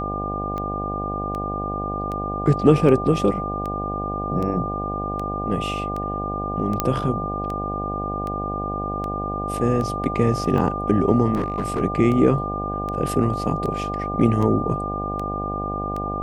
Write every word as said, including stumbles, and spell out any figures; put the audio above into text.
اتناشر اتناشر. مم. ماشي. منتخب فاز بكأس الع... الأمم الأفريقية في ألفين وتسعتاشر، مين هو؟